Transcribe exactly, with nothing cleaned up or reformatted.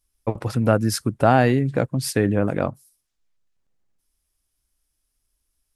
a oportunidade de escutar aí, que aconselho, é legal.